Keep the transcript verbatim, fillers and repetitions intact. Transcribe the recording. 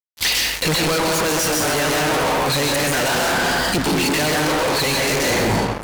El juego fue desarrollado por Hey Canada y publicado por Hey Tecmo.